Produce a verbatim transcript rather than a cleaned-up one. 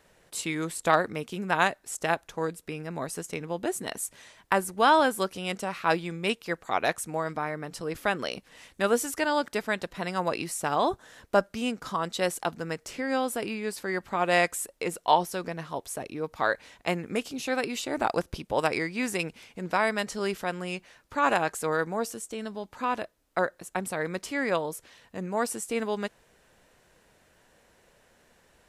to start making that step towards being a more sustainable business, as well as looking into how you make your products more environmentally friendly. Now, this is going to look different depending on what you sell, but being conscious of the materials that you use for your products is also going to help set you apart, and making sure that you share that with people, that you're using environmentally friendly products or more sustainable product, or I'm sorry, materials and more sustainable materials.